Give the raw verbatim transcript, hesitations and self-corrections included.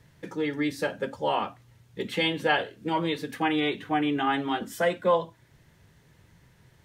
reset the clock. It changed that. Normally it's a twenty-eight, twenty-nine month cycle.